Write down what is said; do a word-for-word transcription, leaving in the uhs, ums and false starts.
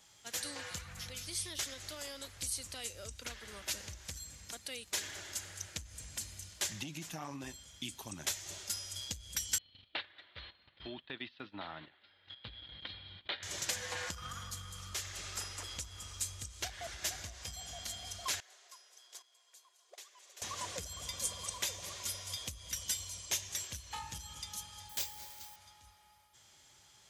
A tu pritisneš na to i onda ti se taj program opere. A to je ikona. Digitalne ikone. Putevi saznanja.